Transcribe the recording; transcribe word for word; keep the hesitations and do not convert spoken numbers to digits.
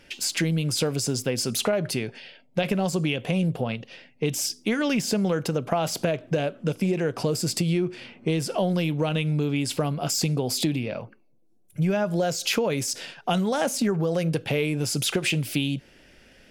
streaming services they subscribe to. That can also be a pain point. It's eerily similar to the prospect that the theater closest to you is only running movies from a single studio. You have less choice unless you're willing to pay the subscription fee